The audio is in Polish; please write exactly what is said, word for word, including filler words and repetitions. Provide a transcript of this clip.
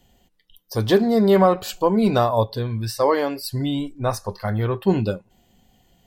"Codziennie niemal przypomina o tym, wysyłając mi na spotkanie rotundę."